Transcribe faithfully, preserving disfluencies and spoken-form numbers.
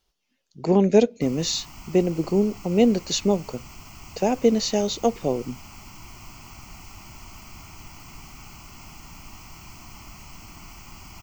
Guon wurknimmers binne begûn om minder te smoken, twa binne sels opholden.